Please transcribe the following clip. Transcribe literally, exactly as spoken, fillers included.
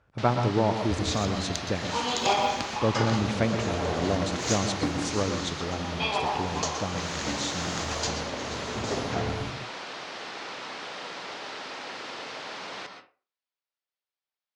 About the rock was the silence of death, broken only faintly by the last gasping throes of the animals that lay dying in the snow.